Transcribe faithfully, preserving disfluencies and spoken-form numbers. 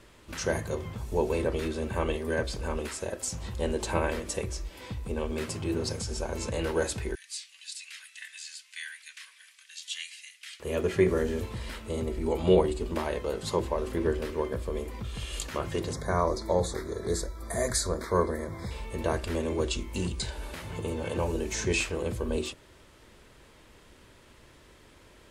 track of what weight I'm using, how many reps and how many sets, and the time it takes, you know, me to do those exercises, and the rest periods. Just things like that. It's just a very good program, but it's J-Fit. They have the free version, and if you want more, you can buy it, but so far the free version is working for me. MyFitnessPal is also good. It's an excellent program in documenting what you eat, you know, and all the nutritional information.